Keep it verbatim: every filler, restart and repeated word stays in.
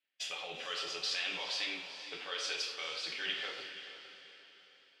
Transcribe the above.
the whole process of sandboxing the process for security purposes.